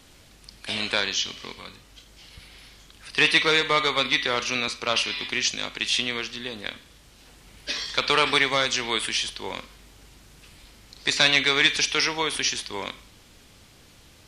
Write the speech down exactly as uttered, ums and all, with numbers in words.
Комментарий Шрила Прабхупады. В третьей главе Бхагавад-гиты Арджуна спрашивает у Кришны о причине вожделения, которое обуревает живое существо. В Писании говорится, что живое существо